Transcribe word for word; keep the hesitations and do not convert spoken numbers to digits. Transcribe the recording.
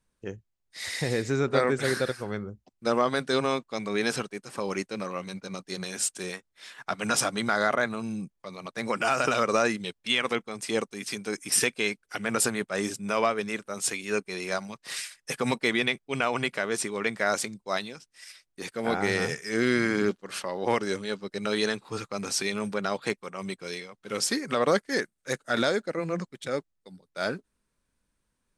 ¿Qué? Esa es otra Nor- artista que te recomiendo. Normalmente uno cuando viene su artista favorito, normalmente no tiene este, a menos a mí me agarra en un, cuando no tengo nada, la verdad, y me pierdo el concierto y siento, y sé que al menos en mi país no va a venir tan seguido que digamos, es como que vienen una única vez y vuelven cada cinco años, y es como Ajá. que, "Uh, por favor, Dios mío, porque no vienen justo cuando estoy en un buen auge económico, digo, pero sí, la verdad es que eh, al lado de Carrera no lo he escuchado como tal,